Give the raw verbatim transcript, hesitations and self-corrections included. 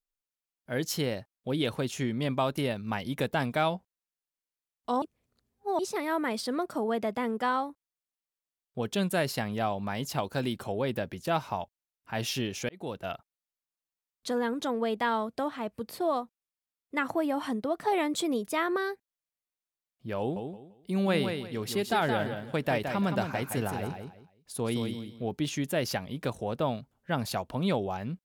而且我也会去面包店买一个蛋糕。哦，你想要买什么口味的蛋糕？我正在想要买巧克力口味的比较好，还是水果的？这两种味道都还不错。那会有很多客人去你家吗？有，因为有些大人会带他们的孩子来，所以我必须再想一个活动让小朋友玩。